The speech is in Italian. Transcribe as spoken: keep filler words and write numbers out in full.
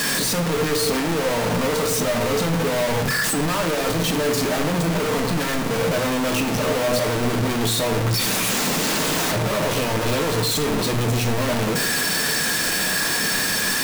sempre questo, io una cosa strana, per esempio Somalia, se ci pensi, almeno su quel continente era una città cosa come le prime storiche, però facevano delle cose assurde, sacrifici umani.